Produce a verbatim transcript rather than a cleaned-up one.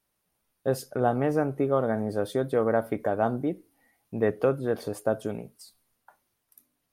És la més antiga organització geogràfica d'àmbit de tots els Estats Units.